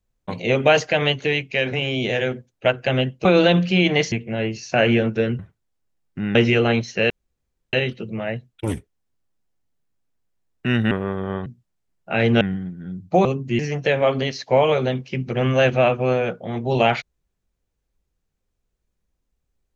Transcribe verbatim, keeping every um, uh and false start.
Eu basicamente, eu e Kevin era praticamente. Pô, eu lembro que nesse que nós saíamos andando, nós ia lá em Sé e tudo mais. Uhum. Aí nós, Uhum. pô, desse intervalo da escola, eu lembro que Bruno levava uma bolacha